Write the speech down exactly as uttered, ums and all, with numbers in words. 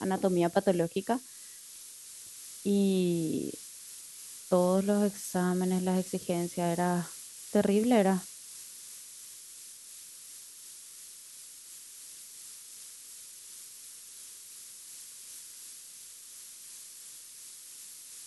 anatomía patológica y todos los exámenes, las exigencias, era terrible, era.